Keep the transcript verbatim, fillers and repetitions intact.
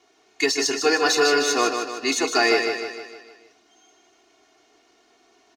que se acercó demasiado al sol, le hizo caer.